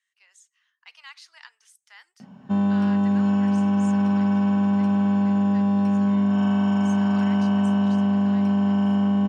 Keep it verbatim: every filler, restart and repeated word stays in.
because I can actually understand uh, developers, so I can connect with them easier. So I actually switched to the